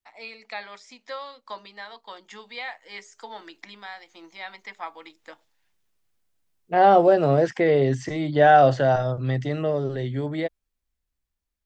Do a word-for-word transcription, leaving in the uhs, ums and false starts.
El calorcito combinado con lluvia es como mi clima definitivamente favorito. Ah, bueno, es que sí, ya, o sea, metiéndole lluvia.